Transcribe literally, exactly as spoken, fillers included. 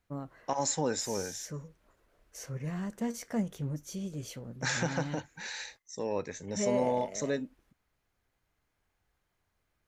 まあ、ああ、そうです、そうです。そう、そりゃあ確かに気持ちいいでしょうね。そうですね。へその、それ、え。